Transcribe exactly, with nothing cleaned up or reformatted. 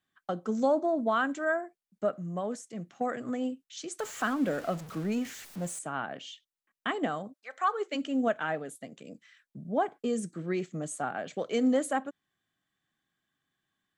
A global wanderer, but most importantly, she's the founder of Grief Massage. I know, you're probably thinking what I was thinking. What is Grief Massage? Well, in this episode,